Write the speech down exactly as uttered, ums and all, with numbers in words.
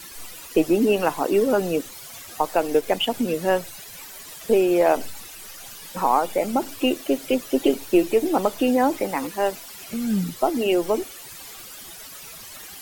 thì dĩ nhiên là họ yếu hơn nhiều, họ cần được chăm sóc nhiều hơn. Thì uh, họ sẽ mất cái cái cái cái, cái triệu chứng mà mất trí nhớ sẽ nặng hơn. Ừ. Có nhiều vấn